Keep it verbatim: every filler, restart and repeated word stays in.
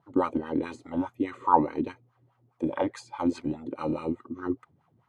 Her brother is Matthew Frommed, the ex-husband of of Rup.